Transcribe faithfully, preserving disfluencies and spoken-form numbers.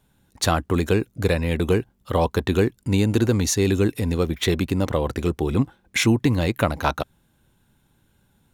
ചാട്ടുളികൾ, ഗ്രനേഡുകൾ, റോക്കറ്റുകൾ, നിയന്ത്രിത മിസൈലുകൾ എന്നിവ വിക്ഷേപിക്കുന്ന പ്രവർത്തികൾ പോലും ഷൂട്ടിംഗായി കണക്കാക്കാം.